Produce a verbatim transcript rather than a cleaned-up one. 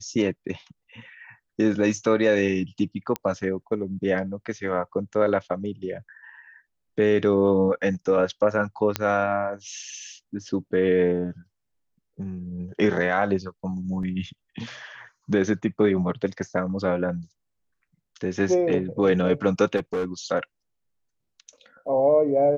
Siete. Es la historia del típico paseo colombiano que se va con toda la familia, pero en todas pasan cosas súper mm, irreales o como muy de ese tipo de humor del que estábamos hablando. Sí, Entonces es, es bueno, de pronto te puede gustar. oh, ya,